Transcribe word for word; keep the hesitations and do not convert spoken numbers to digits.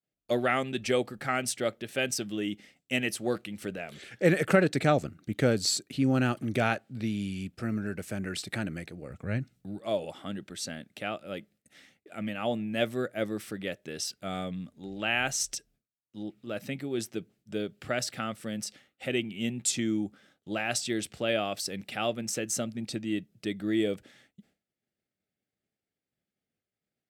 around the Joker construct defensively, and it's working for them. And a credit to Calvin, because he went out and got the perimeter defenders to kind of make it work, right? Oh, one hundred percent. Cal, like, I mean, I will never, ever forget this. Um, last, I think it was the, the press conference heading into last year's playoffs, and Calvin said something to the degree of,